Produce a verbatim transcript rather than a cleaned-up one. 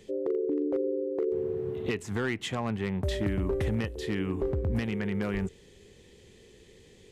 It's very challenging to commit to many, many millions.